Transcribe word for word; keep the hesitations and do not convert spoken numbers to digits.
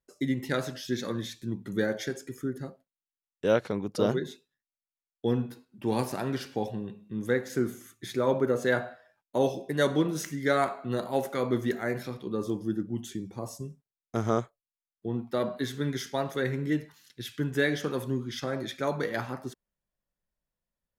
identitär hast du dich auch nicht genug gewertschätzt gefühlt hat, Ja, kann gut sein. glaube ich. Und du hast angesprochen, 'n Wechsel f ich glaube, dass er auch in der Bundesliga 'ne Aufgabe wie Eintracht oder so würde gut zu ihm passen. Aha. Und da ich bin gespannt, wo er hingeht. Ich bin sehr gespannt auf Nuri Sahin. Ich glaube, er hat es